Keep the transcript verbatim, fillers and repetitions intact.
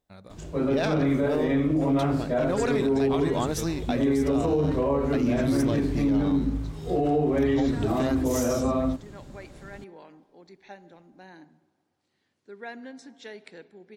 Yeah, you know what I mean? I do, honestly, I just, uh, I use like the um, home defense. Do not wait for anyone or depend on man. The remnant of Jacob will be